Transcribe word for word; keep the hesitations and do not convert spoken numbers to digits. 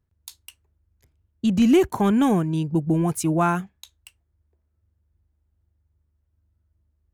Ìdílé kan náà ni gbogbo wọn ti wá.